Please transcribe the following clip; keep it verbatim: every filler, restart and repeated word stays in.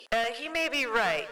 Uh, he may be right.